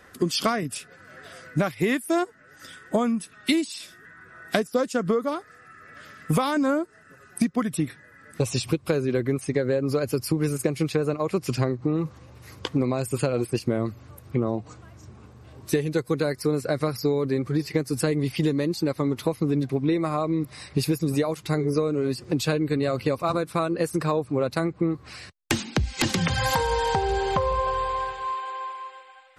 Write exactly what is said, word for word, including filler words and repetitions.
und schreit nach Hilfe. Und ich als deutscher Bürger warne die Politik. Dass die Spritpreise wieder günstiger werden. So als Azubi ist es ganz schön schwer, sein Auto zu tanken. Normal ist das halt alles nicht mehr. Genau. Der Hintergrund der Aktion ist einfach so, den Politikern zu zeigen, wie viele Menschen davon betroffen sind, die Probleme haben, nicht wissen, wie sie Auto tanken sollen oder nicht entscheiden können, ja okay, auf Arbeit fahren, Essen kaufen oder tanken.